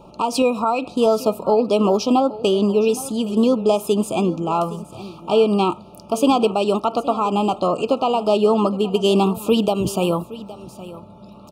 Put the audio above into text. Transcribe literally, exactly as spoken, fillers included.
As your heart heals of old emotional pain, you receive new blessings and love. Ayun nga. Kasi nga, diba, yung katotohanan na to, ito talaga yung magbibigay ng freedom sa'yo.